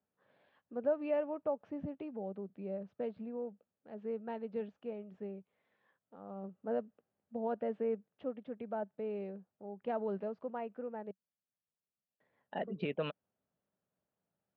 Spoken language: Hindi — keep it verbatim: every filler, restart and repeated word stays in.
मतलब यार वो टॉक्सिसिटी बहुत होती है, स्पेशली वो ऐसे मैनेजर्स के एंड से। अ, मतलब बहुत ऐसे छोटी छोटी बात पे वो क्या बोलते हैं उसको, माइक्रो मैनेज। तो अरे ये तो